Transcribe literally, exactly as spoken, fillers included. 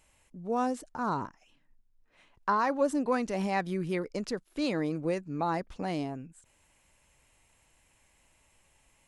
Was I? I wasn't going to have you here interfering with my plans.